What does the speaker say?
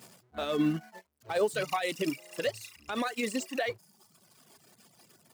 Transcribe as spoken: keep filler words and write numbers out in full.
Um, I also hired him for this. I might use this today.